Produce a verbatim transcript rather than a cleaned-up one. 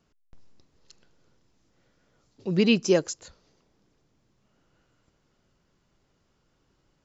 убери текст